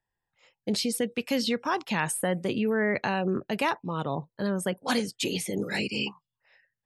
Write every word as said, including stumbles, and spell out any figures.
And she said, because your podcast said that you were um, a Gap model. And I was like, what is Jason writing?